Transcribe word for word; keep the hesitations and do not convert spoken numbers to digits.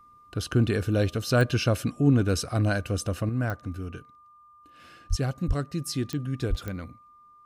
Das könnte er vielleicht auf Seite schaffen, ohne dass Anna etwas davon merken würde. Sie hatten praktizierte Gütertrennung.